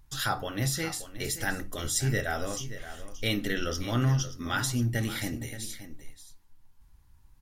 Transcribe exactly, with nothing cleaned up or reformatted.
japoneses están considerados entre los monos más inteligentes.